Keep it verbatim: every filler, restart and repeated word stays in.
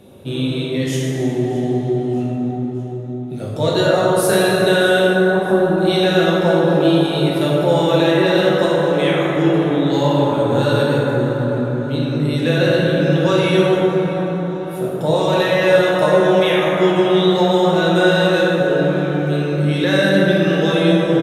يشكرون لقد أرسلنا نوحا إلى قومه فقال يا قوم اعبدوا الله ما لكم من إله غيره فقال يا قوم اعبدوا الله ما لكم من إله غيره